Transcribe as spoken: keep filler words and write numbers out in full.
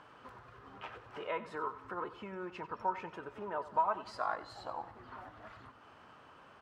The eggs are fairly huge in proportion to the female's body size, so